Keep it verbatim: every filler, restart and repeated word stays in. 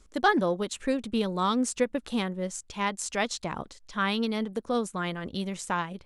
The bundle, which proved to be a long strip of canvas, Tad stretched out, tying an end of the clothesline on either side.